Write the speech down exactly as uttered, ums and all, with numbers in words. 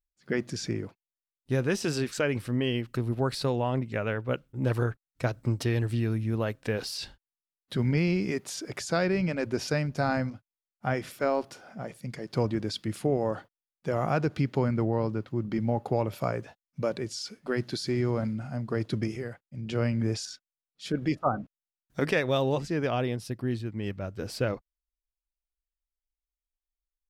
It's great to see you. Yeah, this is exciting for me because we've worked so long together, but never gotten to interview you like this. To me, it's exciting. And at the same time, I felt, I think I told you this before, there are other people in the world that would be more qualified. But it's great to see you, and I'm great to be here. Enjoying this. Should be fun. Okay, well, we'll see if the audience agrees with me about this. So